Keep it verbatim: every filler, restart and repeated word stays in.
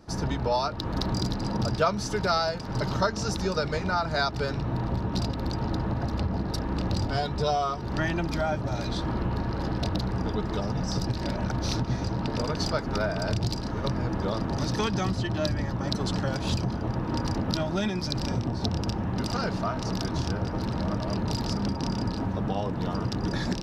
to be bought, a dumpster dive, a Craigslist deal that may not happen, and uh, random drive-bys. Like with guns? Yeah. Don't expect that. We don't have guns. Let's go dumpster diving at Michael's craft store. No, linens and things. You'll probably find some good shit. I don't know, some, a ball of yarn.